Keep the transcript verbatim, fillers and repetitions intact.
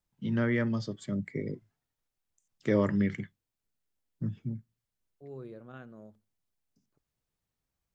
y no había más opción que, que dormirle. Ujú. Uy, hermano.